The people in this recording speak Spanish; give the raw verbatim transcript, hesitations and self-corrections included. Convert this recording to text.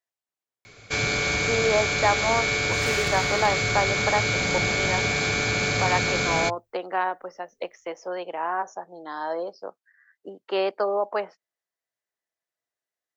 Si estamos utilizando la air fryer para hacer comida, para que no tenga pues as- exceso de grasas ni nada de eso, y que todo pues